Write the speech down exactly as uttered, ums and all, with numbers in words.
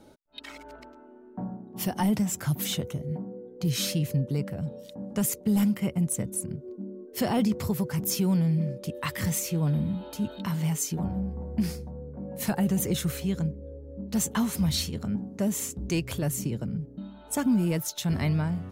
Für all das Kopfschütteln, die schiefen Blicke, das blanke Entsetzen. Für all die Provokationen, die Aggressionen, die Aversionen. Für all das Echauffieren, das Aufmarschieren, das Deklassieren. Sagen wir jetzt schon einmal